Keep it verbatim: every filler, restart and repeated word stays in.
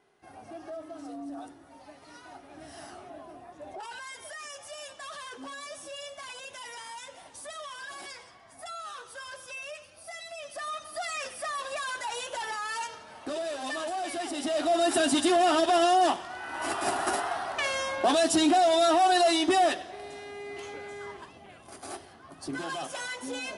我们最近都很关心的一个人，是我们宋主席生命中最重要的一个人。各位，我们万水姐姐给我们讲几句话好不好？我们请看我们后面的影片，请播放。